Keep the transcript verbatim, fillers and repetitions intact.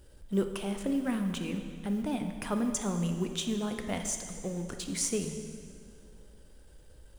Look carefully round you, and then come and tell me which you like best of all that you see.